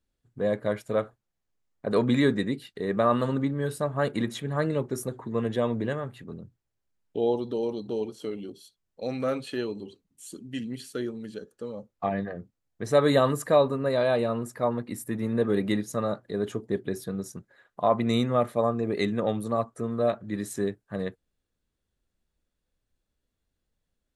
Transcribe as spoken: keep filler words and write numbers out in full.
Veya karşı taraf, hadi o biliyor dedik. E, ben anlamını bilmiyorsam hangi, iletişimin hangi noktasında kullanacağımı bilemem ki bunu. Doğru doğru doğru söylüyorsun. Ondan şey olur. s- Bilmiş sayılmayacak değil mi? Aynen. Mesela böyle yalnız kaldığında ya, ya yalnız kalmak istediğinde böyle gelip sana, ya da çok depresyondasın. Abi neyin var falan diye bir elini omzuna attığında birisi, hani